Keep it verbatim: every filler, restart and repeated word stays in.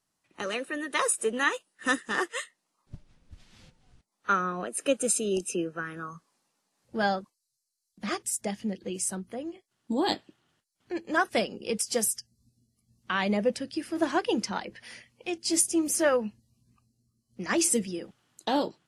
I learned from the best, didn't I? Oh, it's good to see you too, Vinyl. Well, that's definitely something. What? N- nothing. It's just, I never took you for the hugging type. It just seems so nice of you. Oh.